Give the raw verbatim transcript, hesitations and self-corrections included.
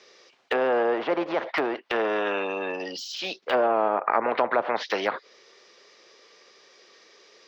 Euh, j'allais dire que euh, si euh, à montant plafond, c'est-à-dire